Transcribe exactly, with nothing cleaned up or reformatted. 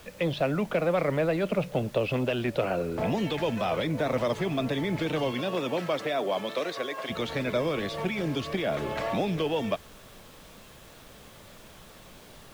En Sanlúcar de Barrameda y otros puntos del litoral. Mundo Bomba, venta, reparación, mantenimiento y rebobinado de bombas de agua, motores eléctricos, generadores, frío industrial. Mundo Bomba.